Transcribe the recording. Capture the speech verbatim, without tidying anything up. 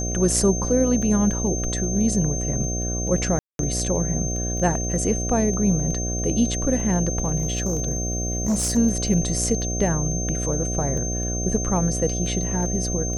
It was so clearly beyond hope to reason with him or try to restore him, that, as if by agreement, they each put a hand upon his shoulder, and soothed him to sit down before the fire, with a promise that he should have his work